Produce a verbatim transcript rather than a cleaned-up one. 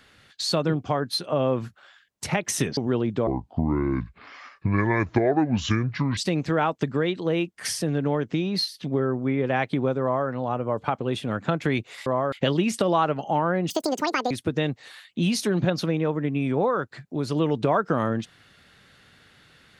southern parts of Texas. Really dark red. And then I thought it was interesting throughout the Great Lakes in the Northeast, where we at AccuWeather are, and a lot of our population in our country, there are at least a lot of orange, fifteen to twenty-five days. But then eastern Pennsylvania over to New York was a little darker orange.